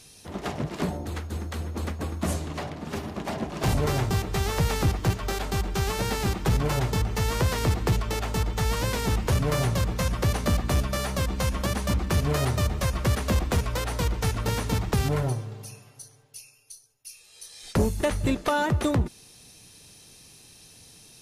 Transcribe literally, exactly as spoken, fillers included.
കൂട്ടത്തിൽ പാട്ടും